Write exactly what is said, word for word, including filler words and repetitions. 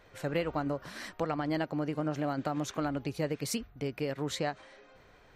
febrero, cuando por la mañana, como digo, nos levantamos con la noticia de que sí, de que Rusia